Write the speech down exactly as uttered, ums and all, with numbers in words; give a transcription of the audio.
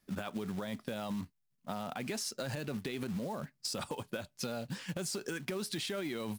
that would rank them, uh, I guess, ahead of David Moore. So that uh, that's, it goes to show you of